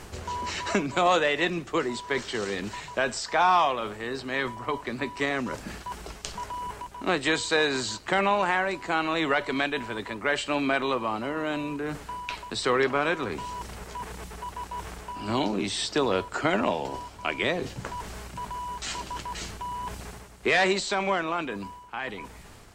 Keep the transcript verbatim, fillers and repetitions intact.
No, they didn't put his picture in. That scowl of his may have broken the camera. Well, it just says, Colonel Harry Connolly recommended for the Congressional Medal of Honor, and uh, a story about Italy. No, he's still a colonel, I guess. Yeah, he's somewhere in London, hiding.